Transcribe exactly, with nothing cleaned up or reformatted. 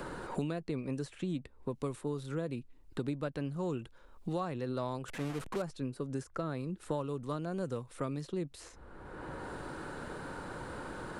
who met him in the street were perforce ready to be buttonholed, while a long string of questions of this kind followed one another from his lips.